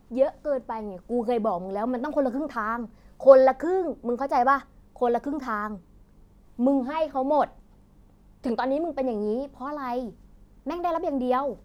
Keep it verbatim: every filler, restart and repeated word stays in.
เยอะเกินไปไงกูเคยบอกมึงแล้วมันต้องคนละครึ่งทางคนละครึ่งมึงเข้าใจป่ะคนละครึ่งทางมึงให้เขาหมดถึงตอนนี้มึงเป็นอย่างนี้เพราะอะไรแม่งได้รับอย่างเดียว